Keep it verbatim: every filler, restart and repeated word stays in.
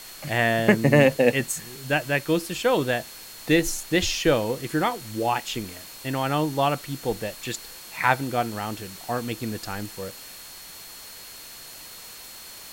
And it's that that goes to show that this this show, if you're not watching it, you know, I know a lot of people that just haven't gotten around to it, aren't making the time for it.